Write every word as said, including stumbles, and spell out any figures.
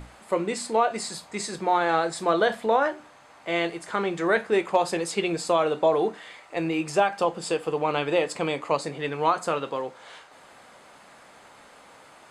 from this light, this is this is my uh, this is my left light, and it's coming directly across and it's hitting the side of the bottle, and the exact opposite for the one over there, it's coming across and hitting the right side of the bottle.